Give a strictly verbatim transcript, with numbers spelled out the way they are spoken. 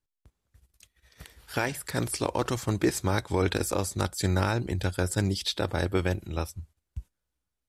Reichskanzler Otto von Bismarck wollte es aus nationalem Interesse nicht dabei bewenden lassen.